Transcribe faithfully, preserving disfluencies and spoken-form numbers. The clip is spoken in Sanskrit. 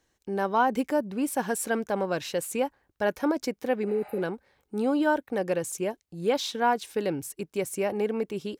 नवाधिकद्विसहस्रं तमवर्षस्य प्रथमचित्रविमोचनं न्यूयार्क् नगरस्य यश राज फिल्म्स् इत्यस्य निर्मितिः।